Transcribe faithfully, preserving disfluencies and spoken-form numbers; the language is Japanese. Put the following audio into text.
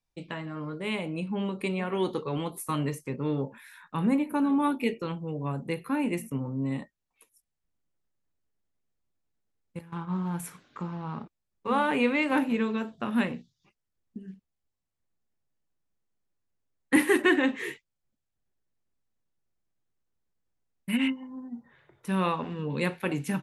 みたいなので、日本向けにやろうとか思ってたんですけど、アメリカのマーケットの方がでかいですもんね。いやー、そっか。わあ、夢が広がった。はい。うん。えーじゃあ、もうやっぱりジャ